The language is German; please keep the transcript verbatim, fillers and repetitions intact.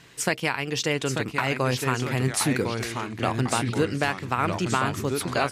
Verkehr eingestellt und im Allgäu fahren keine Züge. Und auch in Baden-Württemberg warnt die Bahn vor Zugausfällen.